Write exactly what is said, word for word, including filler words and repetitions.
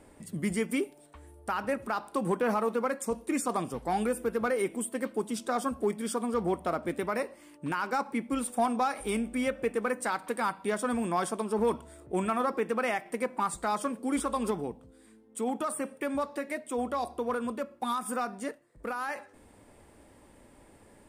BJP, তাদের প্রাপ্ত ভোটের হার হতে পারে ছত্রিশ শতাংশ। কংগ্রেস পেতে পারে একুশ থেকে পঁচিশটা আসন, পঁয়ত্রিশ শতাংশ ভোট তারা পেতে পারে। নাগা পিপুলস ফ্রন্ট বা এনপিএফ পেতে পারে চার থেকে আটটি আসন এবং নয় শতাংশ ভোট। অন্যান্যরা পেতে পারে এক থেকে পাঁচটা আসন, কুড়ি শতাংশ ভোট। চৌঠা সেপ্টেম্বর থেকে চৌঠা অক্টোবরের মধ্যে পাঁচ রাজ্যের প্রায়